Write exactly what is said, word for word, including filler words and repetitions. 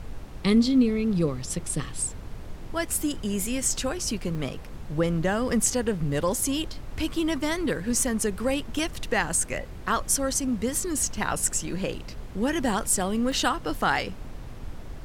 Engineering your success. What's the easiest choice you can make? Window instead of middle seat? Picking a vendor who sends a great gift basket? Outsourcing business tasks you hate? What about selling with Shopify?